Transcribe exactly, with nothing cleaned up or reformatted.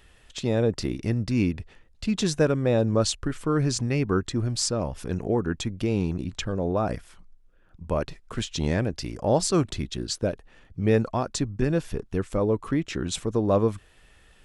Christianity, indeed, teaches that a man must prefer his neighbor to himself in order to gain eternal life. But Christianity also teaches that men ought to benefit their fellow creatures for the love of God.